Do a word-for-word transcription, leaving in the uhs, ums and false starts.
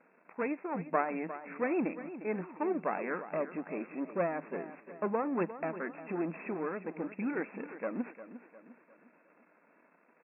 Appraisal Bias Training in Homebuyer Education Classes, along with efforts to ensure the computer systems